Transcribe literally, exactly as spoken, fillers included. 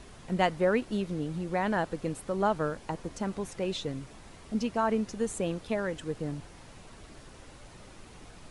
And that very evening he ran up against the lover at the temple station, and he got into the same carriage with him.